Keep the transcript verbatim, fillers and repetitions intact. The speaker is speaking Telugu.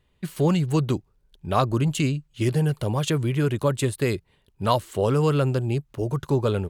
ఈ ఫోన్ ఇవ్వొద్దు. నా గురించి ఏదైనా తమాషా వీడియో రికార్డ్ చేస్తే, నా ఫాలోవర్లందరినీ పోగొట్టుకోగలను.